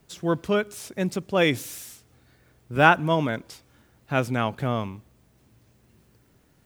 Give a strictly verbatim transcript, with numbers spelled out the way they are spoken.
were put into place, that moment has now come.